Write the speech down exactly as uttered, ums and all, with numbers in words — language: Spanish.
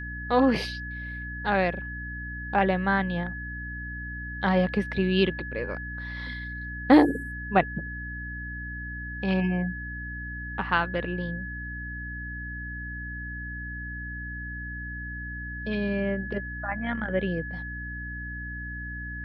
Uy, a ver, Alemania. Ay, hay que escribir, qué presa. Ah, Bueno, eh, ajá, Berlín. Eh, de España a Madrid.